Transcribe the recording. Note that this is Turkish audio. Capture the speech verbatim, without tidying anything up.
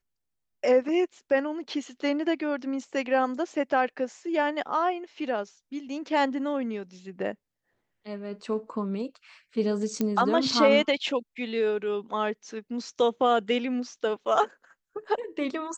Evet, ben onun kesitlerini de gördüm Instagram'da set arkası. Yani aynı Firaz. Bildiğin kendini oynuyor dizide. Evet, çok komik. Firaz için Ama izliyorum. Pembe şeye de çok gülüyorum artık. Mustafa, Deli Mustafa. Deli